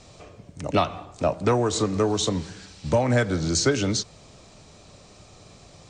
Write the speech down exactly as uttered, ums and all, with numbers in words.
No. None. No. There were some. There were some boneheaded decisions.